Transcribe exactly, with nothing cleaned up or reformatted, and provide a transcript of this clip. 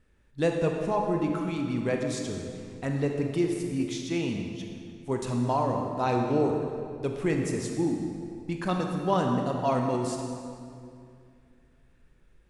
Let the proper decree be registered, and let the gifts be exchanged, for tomorrow thy ward, the Princess Wu, becometh one of our most